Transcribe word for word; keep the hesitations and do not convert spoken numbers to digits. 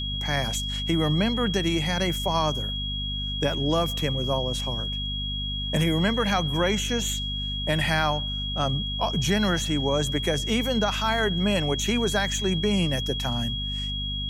past. He remembered that he had a father that loved him with all his heart. And he remembered how gracious and how um, generous he was, because even the hired men, which he was actually being at the time,